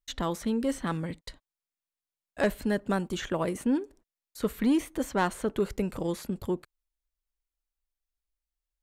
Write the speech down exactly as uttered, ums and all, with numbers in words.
Stauseen gesammelt. Öffnet man die Schleusen, so fließt das Wasser durch den großen Druck